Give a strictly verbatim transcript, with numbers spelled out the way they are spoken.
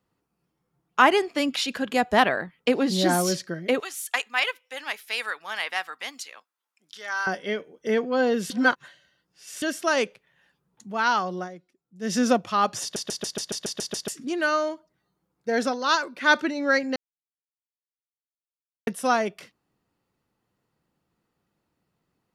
I didn't think she could get better. It was yeah, just, it was great. It was, it might have been my favorite one I've ever been to. Yeah, it, it was not just like, wow, like this is a pop star, you know, there's a lot happening right now. It's like,